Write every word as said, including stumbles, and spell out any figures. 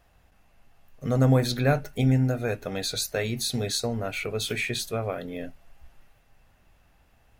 Но, на мой взгляд, именно в этом и состоит смысл нашего существования.